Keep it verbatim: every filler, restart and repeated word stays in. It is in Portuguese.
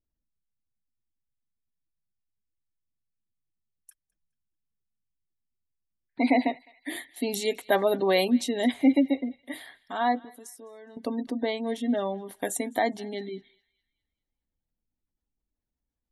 Fingia que estava doente, né? Ai, professor, não tô muito bem hoje não. Vou ficar sentadinha ali.